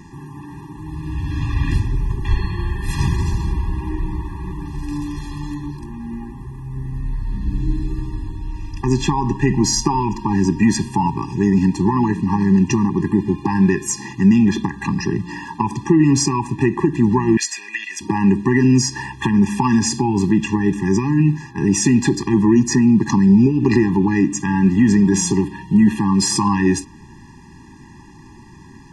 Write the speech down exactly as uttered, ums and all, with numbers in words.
As a child, the pig was starved by his abusive father, leading him to run away from home and join up with a group of bandits in the English backcountry. After proving himself, the pig quickly rose to lead his band of brigands, claiming the finest spoils of each raid for his own. He soon took to overeating, becoming morbidly overweight and using this sort of newfound size